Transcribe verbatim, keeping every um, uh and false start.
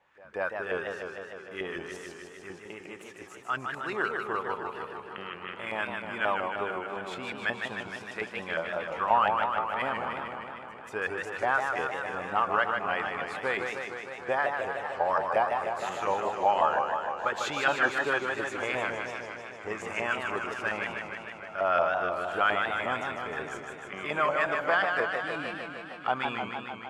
Death is, is, is, is it's, it's unclear for a little kid. And, you know, the, when she mentions taking a, a drawing of her family to his casket and not recognizing his face, that hit hard. That hit so hard. But she understood his hands. His hands were the same. Uh, those giant hands of his. You know, and the fact that he, I mean,